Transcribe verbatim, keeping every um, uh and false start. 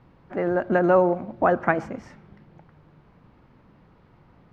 the, the low oil prices.